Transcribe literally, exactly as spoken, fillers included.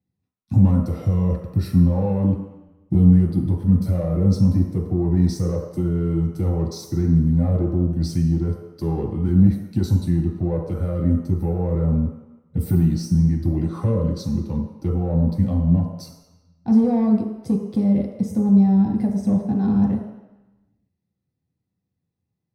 Och man har inte hört personal. Den dokumentären som man tittar på visar att det har varit sprängningar i Bogusiret. Och det är mycket som tyder på att det här inte var en, en förlisning i dålig sjö liksom, utan det var någonting annat. Alltså jag tycker Estonia-katastrofen är